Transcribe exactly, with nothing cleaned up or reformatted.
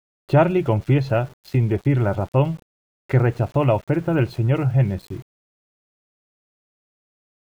Charlie confiesa, sin decir la razón, que rechazó la oferta del señor Hennessy.